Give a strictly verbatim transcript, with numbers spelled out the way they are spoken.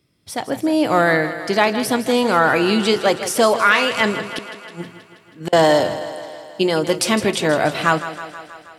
upset with me, or did I do something, or are you just like, so I am the, you know, the temperature of how